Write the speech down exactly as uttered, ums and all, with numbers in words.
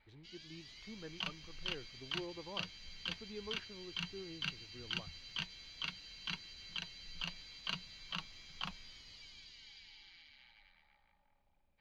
It leaves too many unprepared for the world of art and for the emotional experiences of real life.